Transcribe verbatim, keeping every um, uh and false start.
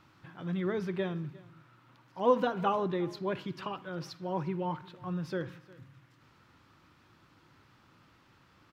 and then he rose again. All of that validates what he taught us while he walked on this earth.